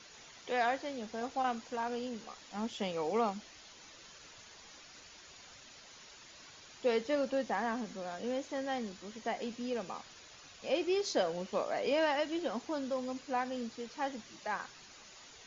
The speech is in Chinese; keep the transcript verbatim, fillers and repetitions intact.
对，而且你可以换 plug-in 嘛，然后省油了。对，这个对咱俩很重要，因为现在你不是在 A B 了吗？你 A B 省无所谓，因为 A B 省混动跟 plug-in 其实差距不大。